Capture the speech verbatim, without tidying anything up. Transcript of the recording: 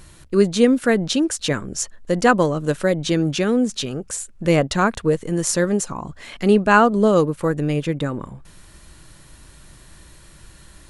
It was Jim Fred Jinx Jones, the double of the Fred Jim Jones Jinx they had talked with in the servants' hall, and he bowed low before the major domo.